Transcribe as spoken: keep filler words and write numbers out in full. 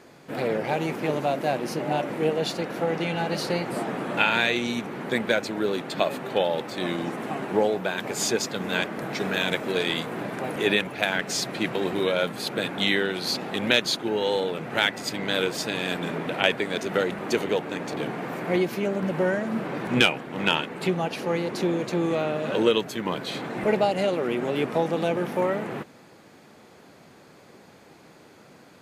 How do you feel about that? Is it not realistic for the United States? I think that's a really tough call to roll back a system that dramatically. It impacts people who have spent years in med school and practicing medicine, and I think that's a very difficult thing to do. Are you feeling the burn? No, I'm not. Too much for you? Too, too, uh... A little too much. What about Hillary? Will you pull the lever for her?